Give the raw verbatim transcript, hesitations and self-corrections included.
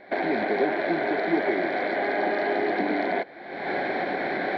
ciento dos punto siete.